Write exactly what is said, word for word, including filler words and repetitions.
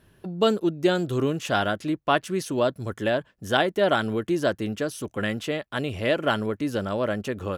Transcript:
कब्बन उद्यान धरून शारांतली पाचवी सुवात म्हटल्यार जायत्या रानवटी जातींच्या सुकण्यांचें आनी हेर रानवटी जनावरांचें घर.